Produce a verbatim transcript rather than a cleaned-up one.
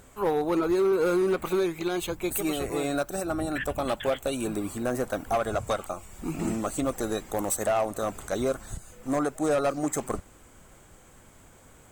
O bueno, había una persona de vigilancia que... Sí, en las tres de la mañana le tocan la puerta y el de vigilancia abre la puerta. Uh-huh. Me imagino que de, conocerá un tema, porque ayer no le pude hablar mucho porque